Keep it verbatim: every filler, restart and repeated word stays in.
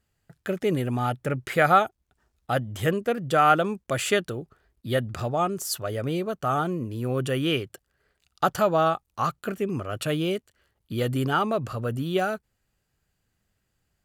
कृतिनिर्मातृभ्यः अध्यन्तर्जालं पश्यतु यत् भवान् स्वयमेव तान् नियोजयेत्, अथ वा आकृतिं रचयेत्, यदि नाम भवदीया